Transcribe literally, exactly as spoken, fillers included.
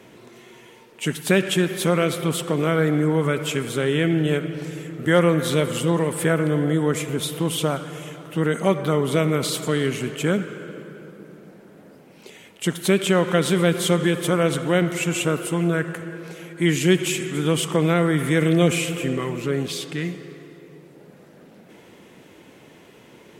Czy chcecie coraz doskonalej miłować się wzajemnie, biorąc za wzór ofiarną miłość Chrystusa, który oddał za nas swoje życie? Czy chcecie okazywać sobie coraz głębszy szacunek i żyć w doskonałej wierności małżeńskiej?